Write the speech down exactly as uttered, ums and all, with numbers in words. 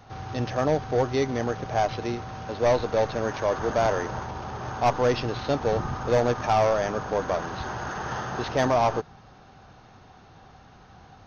internal four gig memory capacity, as well as a built-in rechargeable battery. Operation is simple with only power and record buttons. This camera offers